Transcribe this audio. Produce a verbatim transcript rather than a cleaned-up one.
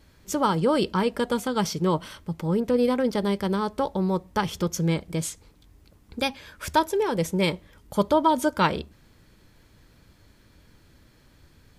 実は良い相方探しのポイントになるんじゃないかなと思った一つ目です。で、二つ目はですね、言葉遣い。